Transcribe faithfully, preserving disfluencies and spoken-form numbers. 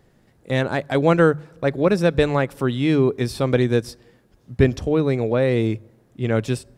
And I, I wonder, like, what has that been like for you as somebody that's been toiling away, you know, just